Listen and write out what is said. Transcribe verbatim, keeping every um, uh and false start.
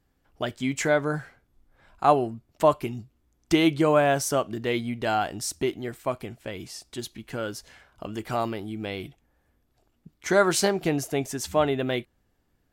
like you, Trevor, I will fucking dig your ass up the day you die and spit in your fucking face just because of the comment you made. Trevor Simpkins thinks it's funny to make